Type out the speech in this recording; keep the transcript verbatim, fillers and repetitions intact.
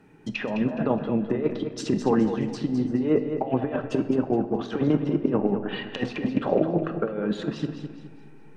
Si tu en as dans ton deck, c'est pour les utiliser envers tes héros, pour soigner tes héros. Parce que les troupes, euh, sauf si